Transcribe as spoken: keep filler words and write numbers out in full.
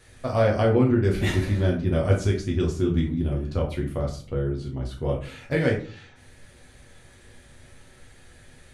I, I wondered if, if he meant, you know, at sixty he'll still be, you know, the top three fastest players in my squad. Anyway,